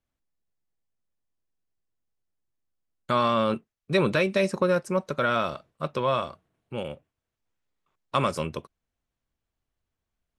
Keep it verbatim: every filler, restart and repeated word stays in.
ああ、でも大体そこで集まったから、あとはもう Amazon とか